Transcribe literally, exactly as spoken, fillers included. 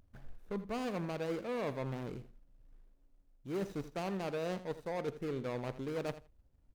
förbarma dig över mig. Jesus stannade och sade till dem att leda